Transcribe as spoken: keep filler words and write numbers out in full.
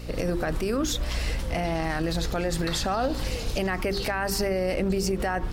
educatius eh, a les escoles bressol. En aquest cas eh, hem visitat